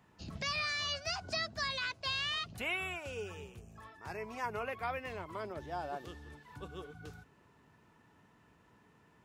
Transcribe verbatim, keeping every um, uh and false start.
¿Pero es de chocolate? ¡Sí! Madre mía, no le caben en las manos ya, Dani.